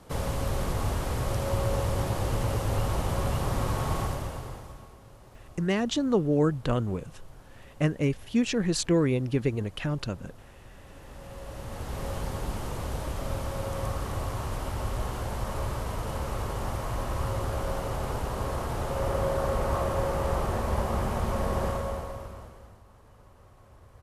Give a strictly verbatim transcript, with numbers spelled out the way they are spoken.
Imagine the war done with, and a future historian giving an account of it.